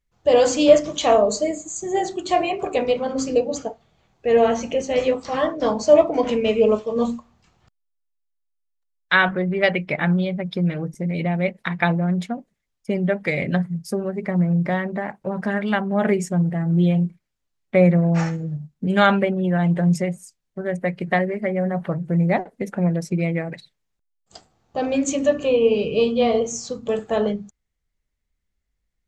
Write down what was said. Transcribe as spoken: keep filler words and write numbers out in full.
Pero sí he escuchado, se, se, se escucha bien porque a mi hermano sí le gusta. Pero así que sea yo fan, no, solo como que medio lo conozco. Ah, pues fíjate que a mí es a quien me gustaría ir a ver, a Caloncho. Siento que, no sé, su música me encanta, o a Carla Morrison también, pero no han venido, entonces, pues hasta que tal vez haya una oportunidad, es como los iría yo a ver. También siento que ella es súper talentosa.